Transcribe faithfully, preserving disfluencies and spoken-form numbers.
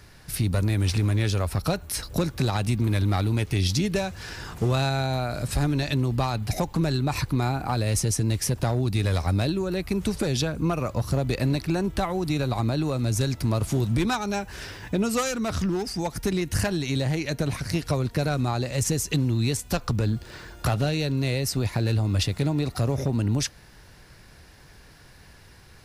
في برنامج لمن يجرى فقط. قلت العديد من المعلومات الجديدة، وفهمنا أنه بعد حكم المحكمة على أساس أنك ستعود إلى العمل، ولكن تفاجأ مرة أخرى بأنك لن تعود إلى العمل وما زلت مرفوض. بمعنى أنه زهير مخلوف وقت اللي دخل إلى هيئة الحقيقة والكرامة على أساس أنه يستقبل قضايا الناس ويحللهم مشاكلهم، يلقى روحه من مشكلة